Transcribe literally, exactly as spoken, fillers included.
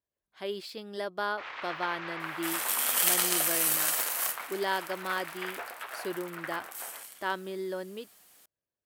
ꯍꯩꯁꯤꯡꯂꯕ ꯄꯕꯅꯟꯗꯤ ꯃꯨꯅꯤꯕꯔꯅ ꯎꯂꯒꯃꯗꯤ ꯁꯨꯔꯨꯡꯗ Tamil ꯂꯣꯟꯃꯤꯠ